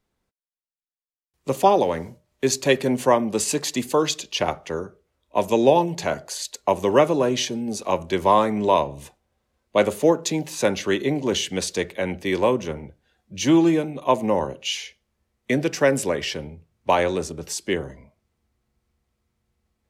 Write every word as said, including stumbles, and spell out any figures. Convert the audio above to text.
The following is taken from the sixty-first chapter of the long text of the Revelations of Divine Love by the fourteenth century English mystic and theologian Julian of Norwich, in the translation by Elizabeth Spearing.